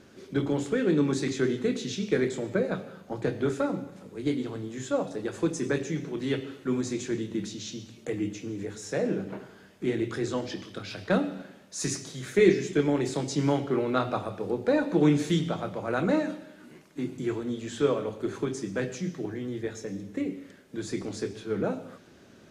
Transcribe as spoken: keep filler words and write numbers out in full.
de construire une homosexualité psychique avec son père en quête de femme. Enfin, vous voyez l'ironie du sort, c'est-à-dire Freud s'est battu pour dire l'homosexualité psychique, elle est universelle et elle est présente chez tout un chacun. C'est ce qui fait justement les sentiments que l'on a par rapport au père, pour une fille par rapport à la mère. Et ironie du sort, alors que Freud s'est battu pour l'universalité de ces concepts-là,